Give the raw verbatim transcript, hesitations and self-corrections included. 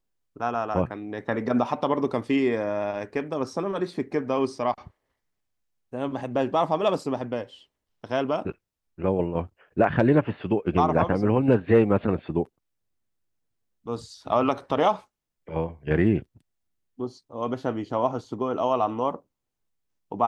لا لا لا، كان كانت جامده، حتى برضو كان في آه، كبده، بس انا ماليش في الكبده قوي الصراحه. انا ما بحبهاش، بعرف اعملها بس ما بحبهاش. تخيل بقى. لا والله. لا خلينا في الصدوق، بعرف جميل. اعمل بس ما هتعمله لنا بحبهاش. ازاي مثلا الصدوق؟ بص اقول لك الطريقه. اه يا ريت. بص هو يا باشا بيشوحوا السجق الاول على النار،